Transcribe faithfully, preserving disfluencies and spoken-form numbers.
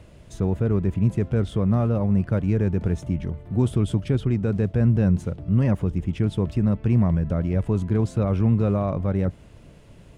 să ofere o definiție personală a unei cariere de prestigiu. Gustul succesului dă dependență. Nu i-a fost dificil să obțină prima medalie, a fost greu să ajungă la variație.